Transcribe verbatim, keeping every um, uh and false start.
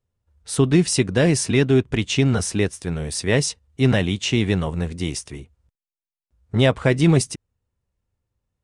Суды всегда исследуют причинно-следственную связь и наличие виновных действий. Необходимость